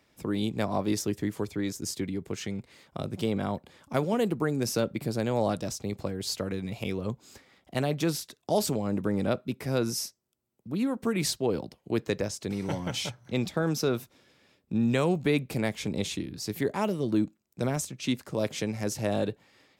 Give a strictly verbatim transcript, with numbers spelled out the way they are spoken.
three. Now, obviously, three forty-three is the studio pushing uh, the game out. I wanted to bring this up because I know a lot of Destiny players started in Halo, and I just also wanted to bring it up because we were pretty spoiled with the Destiny launch in terms of no big connection issues. If you're out of the loop, the Master Chief Collection has had